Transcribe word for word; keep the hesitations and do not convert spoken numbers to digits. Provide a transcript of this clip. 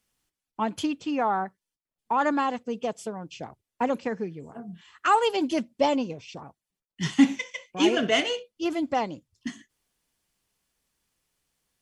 on T T R automatically gets their own show. I don't care who you are. I'll even give Benny a show. Right? Even Benny? Even Benny.